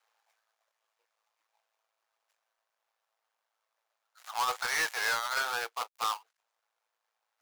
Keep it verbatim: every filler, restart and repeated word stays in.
смотреть реальные пацанки.